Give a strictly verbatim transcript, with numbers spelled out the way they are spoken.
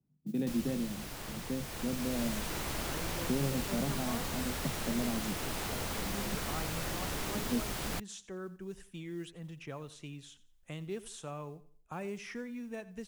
بلا جدال يعني. أنا شايف الواد ده كورة بصراحة حاجة تحفة والله العظيم. Disturbed with fears and jealousies, and if so, I assure you that this